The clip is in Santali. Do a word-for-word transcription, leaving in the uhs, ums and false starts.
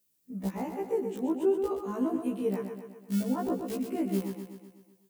ᱫᱟᱭᱟ ᱠᱟᱛᱮ ᱡᱳᱨ ᱡᱳᱨ ᱫᱚ ᱟᱞᱚᱢ ᱮᱜᱮᱨᱟ, ᱱᱚᱣᱟ ᱫᱚ ᱦᱤᱨᱠᱟᱹ ᱜᱮᱭᱟ ᱾